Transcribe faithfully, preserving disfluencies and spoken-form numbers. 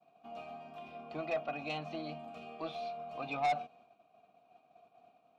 क्योंकि प्रेगनेंसी उस वजूहात